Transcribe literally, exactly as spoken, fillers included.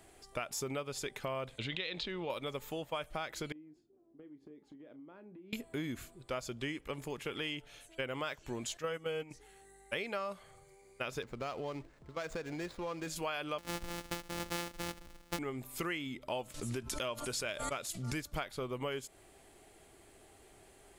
That's another sick card. As we get into, what, another four or five packs of these? Maybe six. We get a Mandy. Oof. That's a dupe, unfortunately. Shayna Mack, Braun Strowman, Aina. That's it for that one. Like I said, in this one, this is why I love minimum three of the of the set. That's these packs are the most